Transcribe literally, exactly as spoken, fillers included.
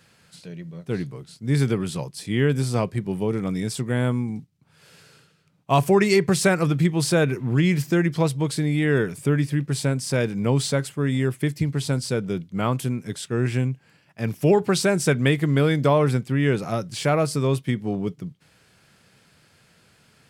thirty bucks. thirty bucks. These are the results here. This is how people voted on the Instagram. Uh, forty-eight percent of the people said read thirty plus books in a year. thirty-three percent said no sex for a year. fifteen percent said the mountain excursion. And four percent said make a million dollars in three years. Uh, shout outs to those people with the...